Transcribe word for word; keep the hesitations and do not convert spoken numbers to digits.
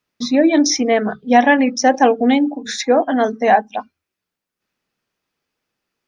En televisió i en cinema, i ha realitzat alguna incursió en el teatre.